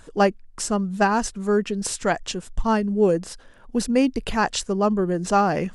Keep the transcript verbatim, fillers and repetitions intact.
like some vast virgin stretch of pine woods, was made to catch the lumberman's eye.